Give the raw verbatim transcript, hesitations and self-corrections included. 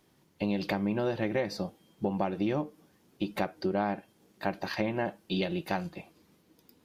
En el camino de regreso, bombardeó y capturar Cartagena y Alicante.